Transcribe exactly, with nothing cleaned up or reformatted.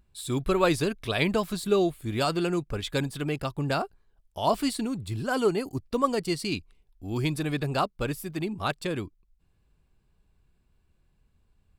Supervisor client ఆఫీసులో ఫిర్యాదులను పరిష్కరించడమే కాకుండా ఆఫీసును జిల్లాలోనే ఉత్తమంగా చేసి, ఊహించని విధంగా పరిస్థితిని మార్చారు.